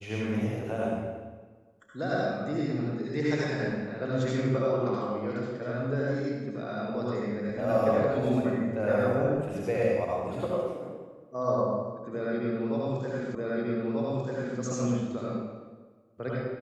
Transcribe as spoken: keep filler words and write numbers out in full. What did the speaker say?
جيمني غالي. لا دي دي حاجة تانية، أغاني الجيم بقى والعربيات والكلام ده دي بتبقى موضوع تاني، لكن اه الكلام بس عموما انت بتاعه. في سباق بعض قشطة. اه بتبقى الموضوع مختلف، بتبقى الموضوع مختلف، أصلا مش بتبقى براكب